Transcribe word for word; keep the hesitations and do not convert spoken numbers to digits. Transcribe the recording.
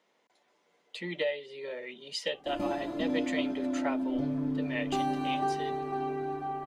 Two days ago you said that I had never dreamed of travel, the merchant answered.